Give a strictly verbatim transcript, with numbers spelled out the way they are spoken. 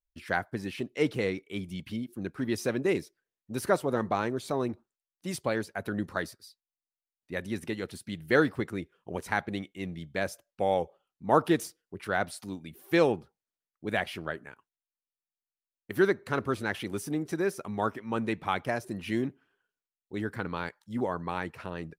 draft position, aka A D P, from the previous seven days, and discuss whether I'm buying or selling these players at their new prices. The idea is to get you up to speed very quickly on what's happening in the best ball markets, which are absolutely filled with action right now. If you're the kind of person actually listening to this, a Market Monday podcast in June, well, you're kind of my, you are my kind